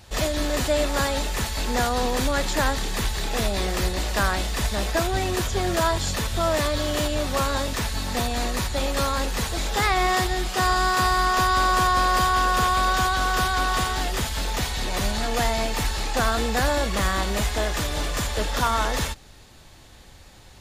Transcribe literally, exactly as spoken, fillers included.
In the daylight, no more trust in the sky. Not going to rush for anyone. Dancing on the standing sun. Getting away from the madness of the cause.